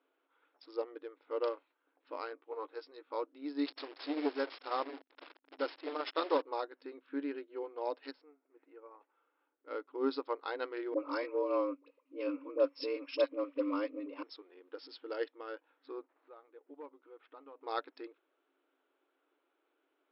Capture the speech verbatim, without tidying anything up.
zusammen mit dem Förderverein Pro-Nordhessen e V, die sich zum Ziel gesetzt haben, das Thema Standortmarketing für die Region Nordhessen mit ihrer äh, Größe von einer Million Einwohner und ihren hundertzehn Städten und Gemeinden in die Hand zu nehmen. Das ist vielleicht mal sozusagen der Oberbegriff Standortmarketing.